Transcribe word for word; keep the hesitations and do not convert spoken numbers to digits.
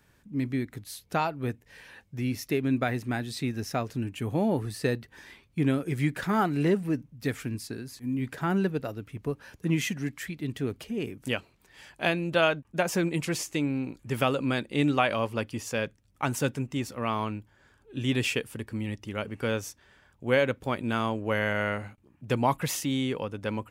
Maybe we could start with the statement by His Majesty the Sultan of Johor, who said, you know, if you can't live with differences and you can't live with other people, then you should retreat into a cave. Yeah. And uh, that's an interesting development in light of, like you said, uncertainties around leadership for the community, right? Because we're at a point now where democracy or the democ-